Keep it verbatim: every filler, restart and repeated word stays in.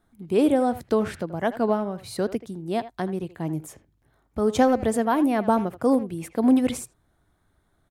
верила в то, что Барак Обама все-таки не американец. Получал образование Обама в Колумбийском университете.